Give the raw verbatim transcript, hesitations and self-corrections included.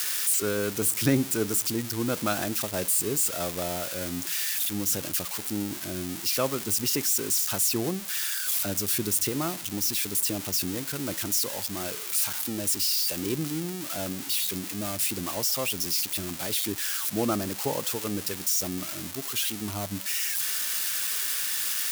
Das, äh, das klingt, äh, das klingt hundertmal einfacher als es ist, aber ähm, du musst halt einfach gucken. Ähm, ich glaube, das Wichtigste ist Passion. Also für das Thema, du musst dich für das Thema passionieren können, dann kannst du auch mal faktenmäßig daneben liegen. Ähm, ich bin immer viel im Austausch, also ich gebe dir mal ein Beispiel. Mona, meine Co-Autorin, mit der wir zusammen ein Buch geschrieben haben,